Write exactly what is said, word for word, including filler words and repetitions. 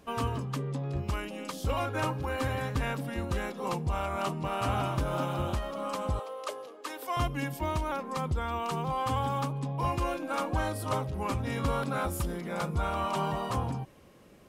When you show them where everywhere go marama. Before, before my brother, oh, na west walk one little na singer now.